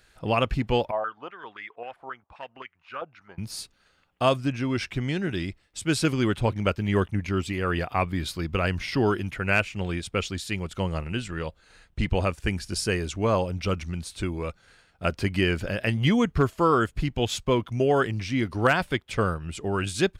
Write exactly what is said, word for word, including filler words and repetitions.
A lot of people are literally offering public judgments of the Jewish community. Specifically, we're talking about the New York, New Jersey area, obviously, but I'm sure internationally, especially seeing what's going on in Israel, people have things to say as well and judgments to uh, uh, to give. And you would prefer if people spoke more in geographic terms or zip